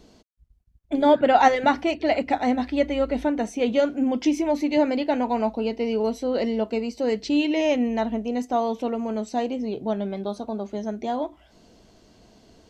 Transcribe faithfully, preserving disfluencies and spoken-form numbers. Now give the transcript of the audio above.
No, pero además que, cla- es que- además que ya te digo que es fantasía. Yo muchísimos sitios de América no conozco, ya te digo, eso es lo que he visto de Chile, en Argentina he estado solo en Buenos Aires y bueno, en Mendoza cuando fui a Santiago.